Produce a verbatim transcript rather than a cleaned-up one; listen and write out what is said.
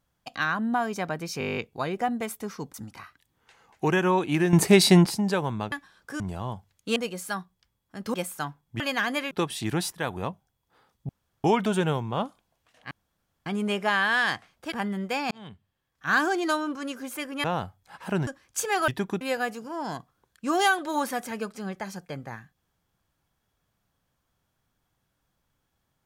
안마의자 받으실 월간 베스트 후보입니다. 올해로 일흔셋인 친정엄마가 그요. 이해 되겠어. 도겠어. 밀린 아내를 도 없이 이러시더라고요. 뭘 도전해 엄마? 아니 내가 태 봤는데 응. 아흔이 넘은 분이 글쎄 그냥 하루는 그 치매 걸려 해가지고 요양보호사 자격증을 따셨댄다.